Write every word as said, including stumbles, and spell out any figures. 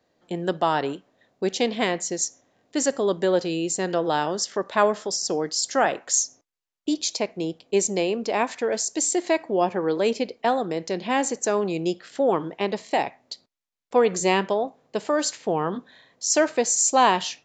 in the body, which enhances physical abilities and allows for powerful sword strikes. Each technique is named after a specific water related element and has its own unique form and effect. For example, the first form, surface slash